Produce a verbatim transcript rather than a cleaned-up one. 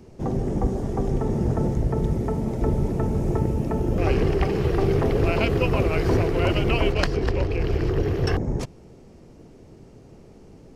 I have got one of those somewhere, but not in Western Pocket.